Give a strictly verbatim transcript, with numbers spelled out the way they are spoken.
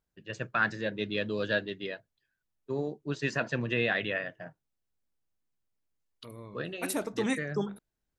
जैसे पाँच हजार दे दिया, दो हजार दे दिया, तो उस हिसाब से मुझे आइडिया आया था। कोई नहीं। अच्छा, तो तुम्हें तुम